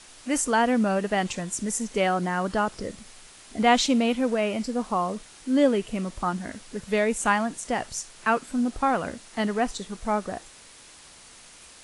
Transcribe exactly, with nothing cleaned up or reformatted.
This latter mode of entrance Missus Dale now adopted, and as she made her way into the hall, Lily came upon her, with very silent steps, out from the parlour, and arrested her progress.